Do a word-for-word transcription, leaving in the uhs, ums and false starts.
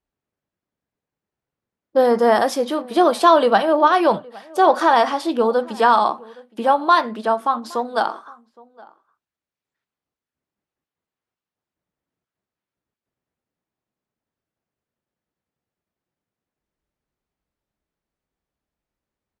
对对，而且就比较有效率吧，因为蛙泳在我看来它是游的比较比较慢、比较放松的。